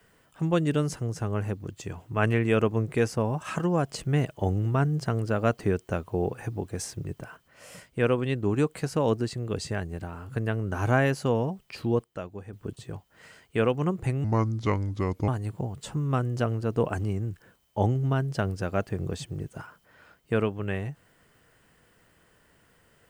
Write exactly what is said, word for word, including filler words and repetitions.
한번 이런 상상을 해보지요. 만일 여러분께서 하루아침에 억만장자가 되었다고 해보겠습니다. 여러분이 노력해서 얻으신 것이 아니라 그냥 나라에서 주었다고 해보지요. 여러분은 백만장자도 아니고 천만장자도 아닌 억만장자가 된 것입니다. 여러분의